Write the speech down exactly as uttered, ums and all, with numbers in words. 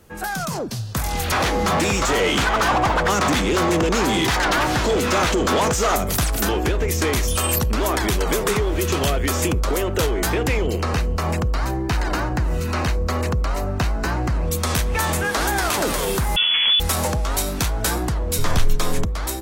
D J Adriano Nanini. Contato WhatsApp noventa e seis, nove nove um, vinte e nove, cinquenta, oitenta e um.